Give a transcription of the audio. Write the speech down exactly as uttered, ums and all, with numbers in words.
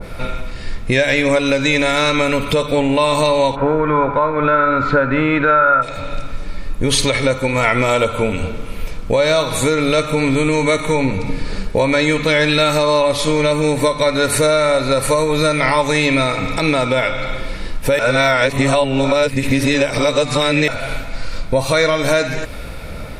يا أيها الذين آمنوا اتقوا الله وقولوا قولا سديدا يصلح لكم أعمالكم ويغفر لكم ذنوبكم ومن يطع الله ورسوله فقد فاز فوزا عظيما. أما بعد فإن أعتها الله وخير الهدي